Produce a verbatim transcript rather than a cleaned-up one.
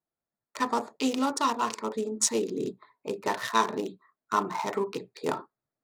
Cafodd aelod arall o'r un teulu ei garcharu am herwgipio.